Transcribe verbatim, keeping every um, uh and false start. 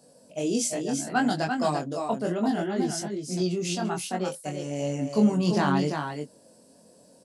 e Instagram vanno d'accordo, o perlomeno noi li, sa- li riusciamo a fare eh, comunicare